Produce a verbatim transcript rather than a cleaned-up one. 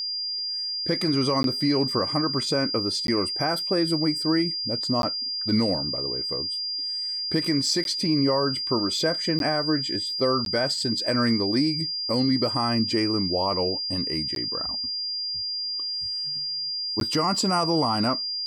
Pickens was on the field for one hundred percent of the Steelers' pass plays in week three. That's not the norm, by the way, folks. Pickens' sixteen yards per reception average is third best since entering the league, only behind Jalen Waddle and A J Brown. With Johnson out of the lineup,